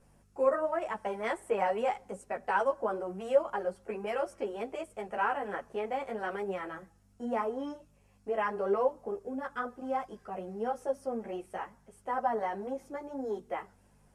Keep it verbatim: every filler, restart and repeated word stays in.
Corduroy apenas se había despertado cuando vio a los primeros clientes entrar en la tienda en la mañana. Y ahí, mirándolo con una amplia y cariñosa sonrisa, estaba la misma niñita.